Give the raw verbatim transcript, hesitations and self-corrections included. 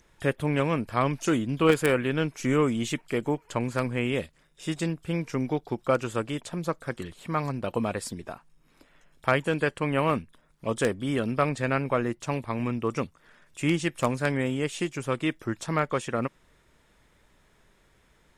대통령은 다음 주 인도에서 열리는 주요 이십 개국 정상회의에 시진핑 중국 국가주석이 참석하길 희망한다고 말했습니다. 바이든 대통령은 어제 미 연방재난관리청 방문 도중 지 이십 정상회의에 시 주석이 불참할 것이라는